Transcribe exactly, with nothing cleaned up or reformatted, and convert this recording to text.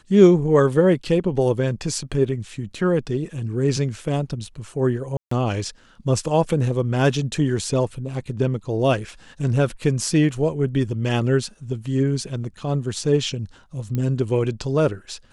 You, who are very capable of anticipating futurity and raising phantoms before your own eyes, must often have imagined to yourself an academical life, and have conceived what would be the manners, the views, and the conversation of men devoted to letters.